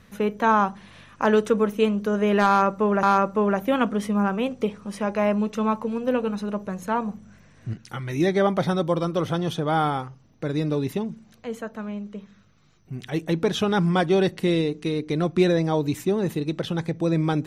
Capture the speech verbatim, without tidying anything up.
Afecta al ocho por ciento de la pobla- población aproximadamente, o sea que es mucho más común de lo que nosotros pensamos. A medida que van pasando, por tanto, los años, se va perdiendo audición. Exactamente. ¿Hay, hay personas mayores que, que, que no pierden audición? Es decir, que hay personas que pueden mantener